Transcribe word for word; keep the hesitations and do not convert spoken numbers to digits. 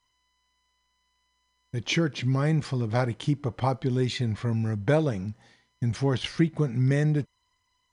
The Church, mindful of how to keep a population from rebelling, enforced frequent mandatory